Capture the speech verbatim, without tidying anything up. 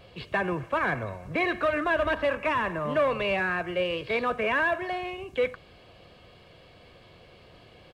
Stanufano, del colmado más cercano. No me hables. Que no te hable, que...